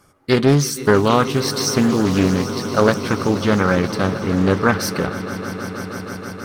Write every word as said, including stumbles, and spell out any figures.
It is the largest single-unit electrical generator in Nebraska.